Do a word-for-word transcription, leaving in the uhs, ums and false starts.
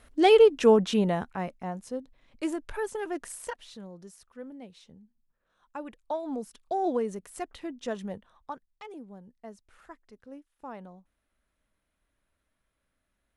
"Lady Georgina," I answered, "is a person of exceptional discrimination. I would almost always accept her judgment on anyone as practically final."